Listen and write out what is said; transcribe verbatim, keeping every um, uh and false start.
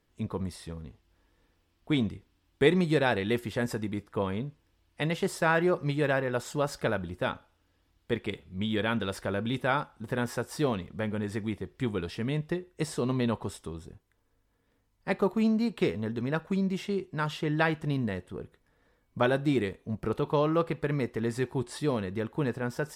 in commissioni. Quindi, per migliorare l'efficienza di Bitcoin è necessario migliorare la sua scalabilità, perché migliorando la scalabilità le transazioni vengono eseguite più velocemente e sono meno costose. Ecco quindi che nel duemilaquindici nasce il Lightning Network, vale a dire un protocollo che permette l'esecuzione di alcune transazioni